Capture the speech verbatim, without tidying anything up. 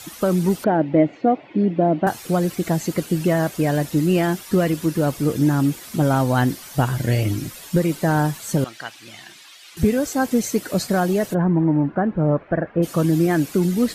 pembuka besok di babak kualifikasi ketiga Piala Dunia dua ribu dua puluh enam melawan Bahrain. Berita selengkapnya. Biro Statistik Australia telah mengumumkan bahwa perekonomian tumbuh